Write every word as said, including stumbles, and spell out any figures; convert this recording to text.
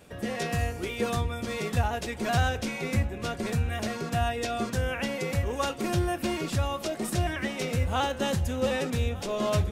ويوم ميلادك اكيد ما كنا الا يوم عيد والكل في شوفك سعيد هذا التويمي فوق